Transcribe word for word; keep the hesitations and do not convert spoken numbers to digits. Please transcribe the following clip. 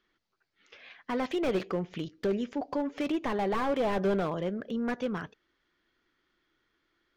Alla fine del conflitto gli fu conferita la laurea ad honorem in matematica.